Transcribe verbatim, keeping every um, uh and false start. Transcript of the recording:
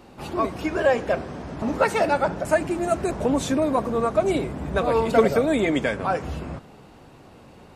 木べらいたの。昔はなかった。最近になってこの白い枠の中になんか一人一人の家みたいな。